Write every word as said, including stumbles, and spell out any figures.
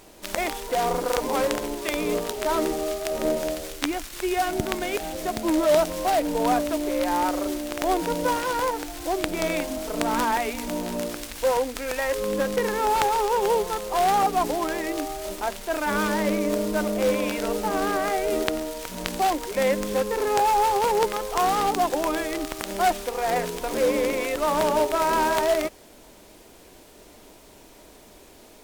Esther-Polstikan, Christian nächste Bur, weil Gott so gern und war um jeden Preis. Und letzte Traum overholen, als dreister Edelwein. Und letzte Traum overholen, als dreister Edelwein.